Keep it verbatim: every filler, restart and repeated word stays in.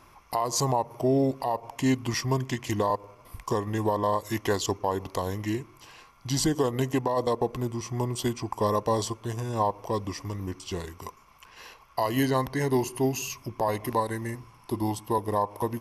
आज हम आपको आपके दुश्मन के खिलाफ करने वाला एक ऐसा उपाय बताएंगे जिसे करने के बाद आप अपने दुश्मन से छुटकारा पा सकते हैं, आपका दुश्मन मिट जाएगा। आइए जानते हैं दोस्तों उस उपाय के बारे में। तो दोस्तों, अगर आपका भी